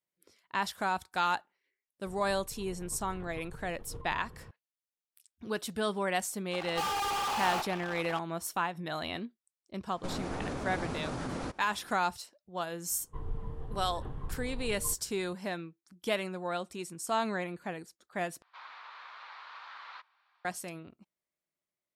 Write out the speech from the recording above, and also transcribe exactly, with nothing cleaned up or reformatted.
Ashcroft got the royalties and songwriting credits back, which Billboard estimated had generated almost five million dollars in publishing revenue. Ashcroft was, well, previous to him getting the royalties and songwriting credits, credits, expressing